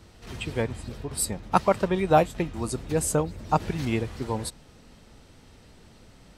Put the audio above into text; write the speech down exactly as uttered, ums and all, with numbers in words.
se tiverem cem por cento. A quarta habilidade tem duas ampliações. A primeira que vamos